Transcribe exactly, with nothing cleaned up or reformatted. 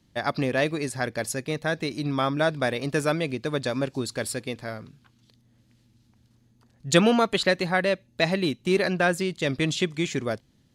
अपनी राय को इजहार कर सकें था तो इन मामलात बारे इंतजामिया की तवज्जो मरकूज कर सकें था। जम्मू में पिछले तिहाड़े पहली तीर अंदाजी चैंपियनशिप की शुरुआत